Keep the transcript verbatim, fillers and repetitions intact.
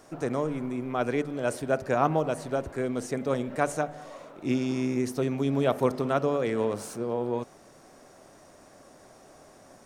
¿no? En, en Madrid, en la ciudad que amo, la ciudad que me siento en casa, y estoy muy, muy afortunado. Y os, os